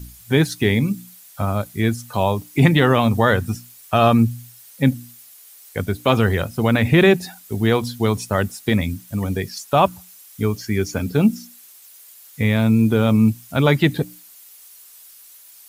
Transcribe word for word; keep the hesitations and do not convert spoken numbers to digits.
this game uh, is called In Your Own Words. Um, and got this buzzer here. So when I hit it, the wheels will start spinning. And when they stop, you'll see a sentence. And um, I'd like you to